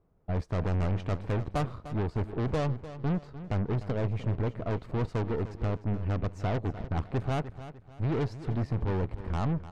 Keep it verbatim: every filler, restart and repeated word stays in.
Meister Neustadt Feldbach, Josef Ober und beim österreichischen Blackout-Vorsorgeexperten Herbert Sauruck nachgefragt, wie es zu diesem Projekt kam